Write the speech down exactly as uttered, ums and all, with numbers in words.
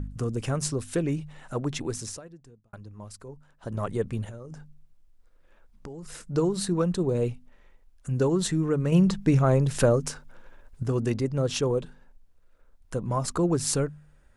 though the Council of Philly, at which it was decided to abandon Moscow, had not yet been held. Both those who went away and those who remained behind felt, though they did not show it, that Moscow was certain